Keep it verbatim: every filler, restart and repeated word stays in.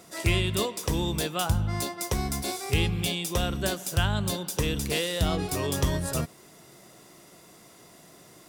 Chiedo come va e mi guarda strano perché altro non sa